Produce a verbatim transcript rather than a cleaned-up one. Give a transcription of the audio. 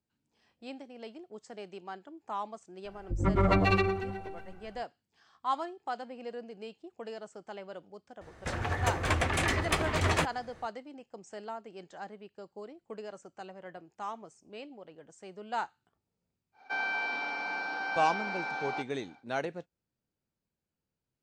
இந்த நிலையில் உச்சநீதிமன்றம் தாமஸ் நியமனம் தீர்ப்பு வழங்கியது. அவரை பதவியிலிருந்து நீக்கி குடியரசுத் தலைவரும் உத்தரவு பிறப்பித்தார். இதற்கிடையே தனது பதவி நீக்கம் செல்லாது என்று அறிவிக்க கோரி குடியரசுத் தலைவரிடம் தாமஸ் மேல்முறையீடு செய்துள்ளார். காமன்வெல்த் போட்டிகளில் நடைபெற்ற